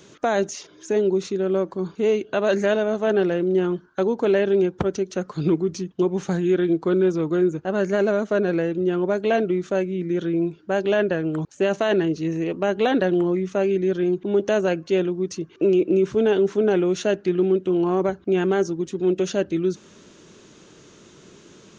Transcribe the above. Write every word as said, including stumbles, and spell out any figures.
but sengikushilo lokho hey abadlali abafana la eminyango akukho la iring ekuprotecta khona ukuthi ngoba ufake iring khona ezokwenza abadlali abafana la eminyango bakulanda uyifakile iring bakulanda ngqo siyafana nje bakulanda ngqo uyifakile iring umuntu azakutshela ukuthi ngifuna ngifuna lo shadile umuntu ngoba ngiyamazi ukuthi umuntu oshadile